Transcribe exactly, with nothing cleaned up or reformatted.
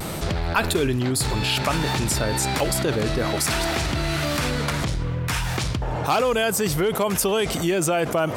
Aktuelle News und spannende Insights aus der Welt der Haustechnik. Hallo und herzlich willkommen zurück. Ihr seid beim